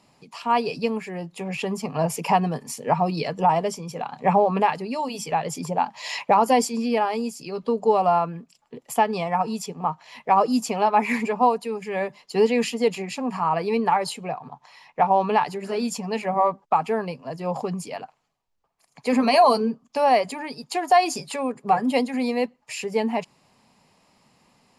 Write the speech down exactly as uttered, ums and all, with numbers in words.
他也硬是就是申请了 secondments， 然后也来了新西兰，然后我们俩就又一起来了新西兰，然后在新西兰一起又度过了三年，然后疫情嘛，然后疫情了完事之后，就是觉得这个世界只剩他了，因为你哪儿也去不了嘛，然后我们俩就是在疫情的时候把证领了，就婚结了。就是没有对，就是就是在一起，就完全就是因为时间太长。